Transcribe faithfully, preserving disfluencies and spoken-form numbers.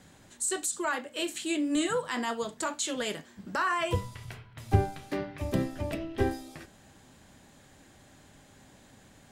Subscribe if you're new, and I will talk to you later. Bye!